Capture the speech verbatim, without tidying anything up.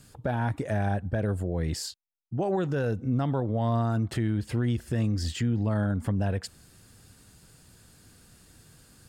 back at Better Voice, what were the number one, two, three things that you learned from that experience?